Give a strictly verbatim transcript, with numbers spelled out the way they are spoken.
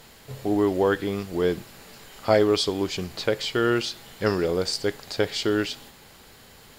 we were working with high resolution textures and realistic textures.